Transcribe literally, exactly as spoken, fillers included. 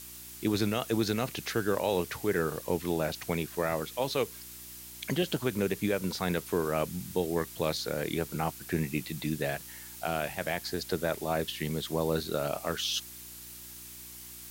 It was enough. It was enough to trigger all of Twitter over the last twenty-four hours. Also, just a quick note: if you haven't signed up for uh, Bulwark Plus, uh, you have an opportunity to do that. Uh, have access to that live stream as well as uh, our